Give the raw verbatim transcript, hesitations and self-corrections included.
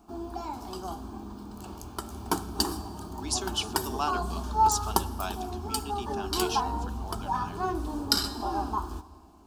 Research for the latter book was funded by the Community Foundation for Northern Ireland.